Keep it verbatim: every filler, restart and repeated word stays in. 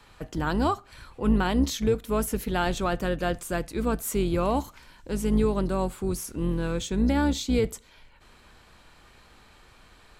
Langer und manch lügt was vielleicht schon alt seit über zehn Jahren Senioren da auf Fuß in Schönberg schied.